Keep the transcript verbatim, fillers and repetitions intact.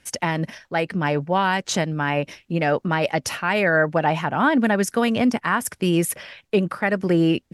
and like my watch and my, you know, my attire, what I had on when I was going in to ask these incredibly